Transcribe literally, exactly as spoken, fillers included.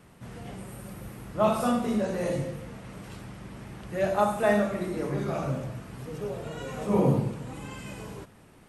Wrap something that they, they are flying up in the air. What do you call them? Drone.